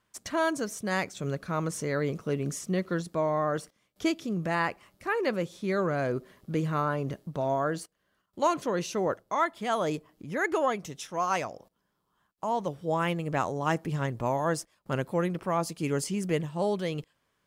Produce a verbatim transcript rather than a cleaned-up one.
Tons of snacks from the commissary, including Snickers bars, kicking back, kind of a hero behind bars. Long story short, R. Kelly, you're going to trial. All the whining about life behind bars when, according to prosecutors, he's been holding